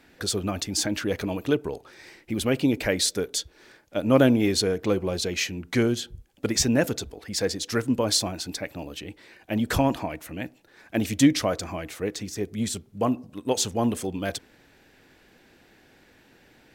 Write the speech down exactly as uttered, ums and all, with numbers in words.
a sort of nineteenth century economic liberal. He was making a case that uh, not only is uh, globalization good, but it's inevitable. He says it's driven by science and technology, and you can't hide from it. And if you do try to hide from it, he said, use one, lots of wonderful metaphors.